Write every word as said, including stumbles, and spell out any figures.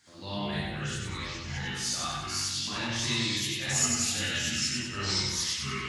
Lawmakers, southeast,